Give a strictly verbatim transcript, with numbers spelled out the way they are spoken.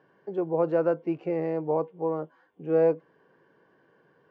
जो बहुत ज़्यादा तीखे हैं, बहुत प जो है